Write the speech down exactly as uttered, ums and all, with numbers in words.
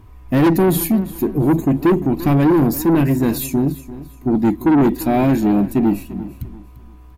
Elle est ensuite recrutée pour travailler en scénarisation pour des courts-métrages et un téléfilm.